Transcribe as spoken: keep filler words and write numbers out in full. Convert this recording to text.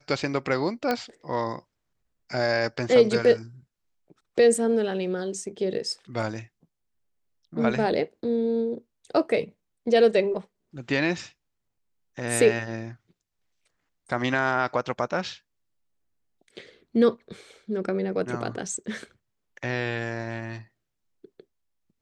tú haciendo preguntas o eh, Eh, pensando yo pe- en... pensando en el animal, si quieres. Vale, vale. Vale. mm, ok, ya lo tengo. ¿Lo tienes? Sí, Eh, ¿camina a cuatro patas? no, no camina a cuatro No. patas. Eh,